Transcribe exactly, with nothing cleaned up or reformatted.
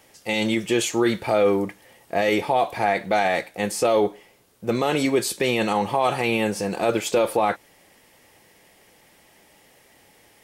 and you've just repoed a hot pack back. And so the money you would spend on hot hands and other stuff like